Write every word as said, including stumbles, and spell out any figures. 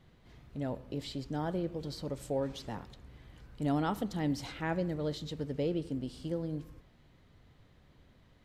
You know, if she's not able to sort of forge that, you know, and oftentimes having the relationship with the baby can be healing